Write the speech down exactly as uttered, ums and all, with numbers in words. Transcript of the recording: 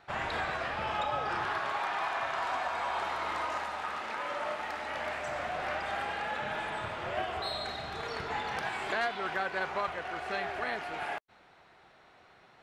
Adler got that bucket for Saint Francis.